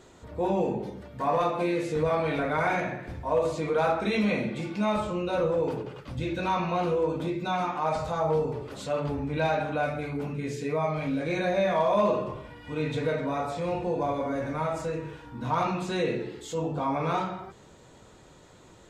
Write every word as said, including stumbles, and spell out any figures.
को बाबा के सेवा में लगाएं और शिवरात्रि में जितना सुंदर हो, जितना मन हो, जितना आस्था हो, सब मिला जुला के उनके सेवा में लगे रहे और पूरे जगत वासियों को बाबा बैद्यनाथ से धाम से शुभकामना।